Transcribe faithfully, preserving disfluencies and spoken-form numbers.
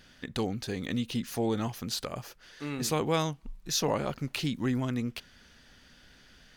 daunting and you keep falling off and stuff, mm. it's like, well, it's all right. I can keep rewinding.